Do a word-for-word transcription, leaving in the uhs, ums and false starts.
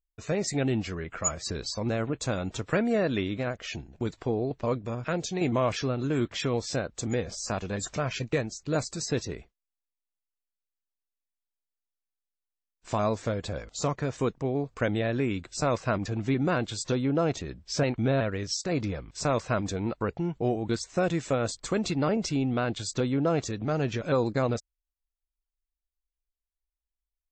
facing an injury crisis on their return to Premier League action, with Paul Pogba, Anthony Martial and Luke Shaw set to miss Saturday's clash against Leicester City. File photo. Soccer Football, Premier League, Southampton v Manchester United, Saint Mary's Stadium, Southampton, Britain, August thirty-first, twenty nineteen. Manchester United manager Ole Gunnar